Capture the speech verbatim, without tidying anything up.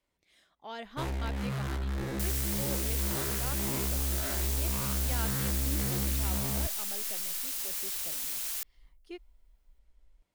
और हम आपके कहानी को या आपके सुझावों पर अमल करने की कोशिश करेंगे।